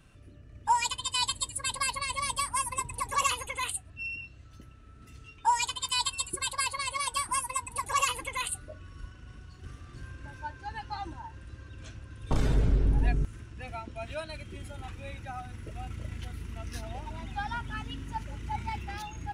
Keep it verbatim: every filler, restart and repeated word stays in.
तीन सौ नब्बे